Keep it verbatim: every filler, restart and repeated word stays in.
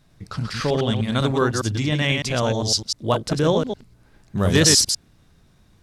controlling. In other words, the D N A tells what to build. Right. This